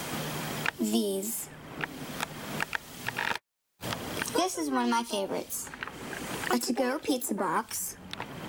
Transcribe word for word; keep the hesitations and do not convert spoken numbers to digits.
These. This is one of my favorites. A to-go pizza box.